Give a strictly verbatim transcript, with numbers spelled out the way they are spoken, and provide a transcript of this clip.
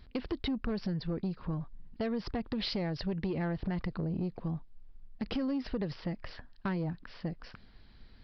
If the two persons were equal, their respective shares would be arithmetically equal. Achilles would have six, Ajax six.